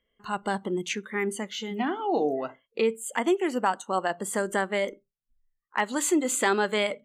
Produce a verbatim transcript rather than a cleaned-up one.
pop up in the true crime section? No. It's, I think there's about twelve episodes of it. I've listened to some of it.